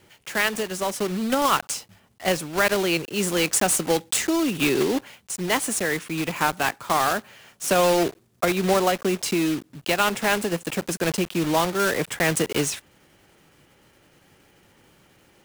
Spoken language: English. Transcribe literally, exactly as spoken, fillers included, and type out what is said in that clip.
Transit is also not as readily and easily accessible to you. It's necessary for you to have that car. So are you more likely to get on transit if the trip is going to take you longer, if transit is